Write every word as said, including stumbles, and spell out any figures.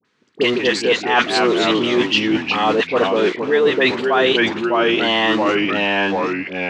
can, can just get absolutely huge. huge. Uh, they put up a really big fight, and, and, and